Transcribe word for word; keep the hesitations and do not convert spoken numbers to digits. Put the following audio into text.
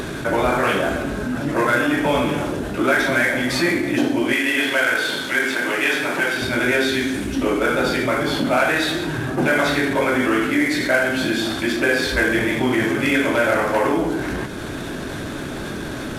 Πολλά χρόνια προκαλεί λοιπόν τουλάχιστον έκπληξη η σπουδή λίγες μέρες πριν τις εκλογές να φέρει στη συνεδρίαση στο ΔΕΛΤΑ ΣΥΓΜΑ της Χάρης θέμα σχετικό με την προκήρυξη κάλυψης της θέσης καλλιτεχνικού διευθυντή για το Μέγαρο Χορού